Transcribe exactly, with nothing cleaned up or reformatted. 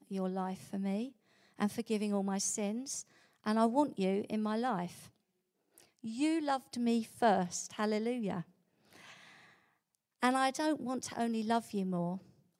your life for me and forgiving all my sins. And I want you in my life. You loved me first. Hallelujah. And I don't want to only love you more.